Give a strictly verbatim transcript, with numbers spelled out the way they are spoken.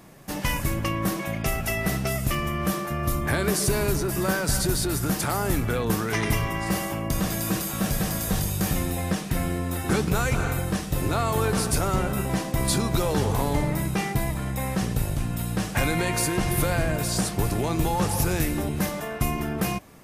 And he says at last, just as the time bell rings, good night, now it's time to go home. And he makes it fast with one more thing.